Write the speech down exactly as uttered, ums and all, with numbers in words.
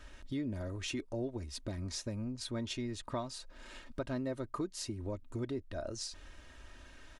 You know, she always bangs things when she is cross, but I never could see what good it does.